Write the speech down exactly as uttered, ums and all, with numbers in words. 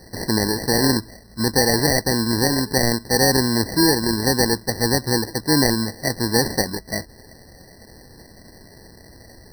الرسائل مترازعة بذلك القرار المثير للجدل اتخذته الحكومة المحافظة السابقة.